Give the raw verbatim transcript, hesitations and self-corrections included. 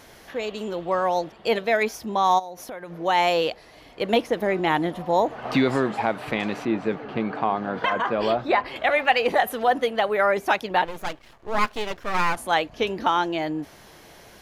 Creating the world in a very small sort of way, it makes it very manageable. Do you ever have fantasies of King Kong or Godzilla? Yeah, everybody, that's the one thing that we're always talking about is like walking across like King Kong and